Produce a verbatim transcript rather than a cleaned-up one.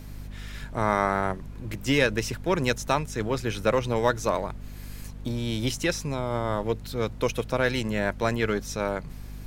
где до сих пор нет станции возле железнодорожного вокзала. И, естественно, вот то, что вторая линия планируется